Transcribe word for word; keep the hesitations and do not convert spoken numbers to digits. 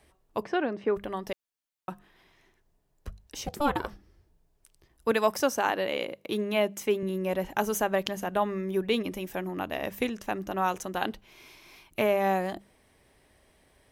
också runt fjorton någonting. tjugotvå då. Och det var också så här, inget tving, inget, alltså så här, verkligen så här, de gjorde ingenting förrän hon hade fyllt femton och allt sånt där. Eh,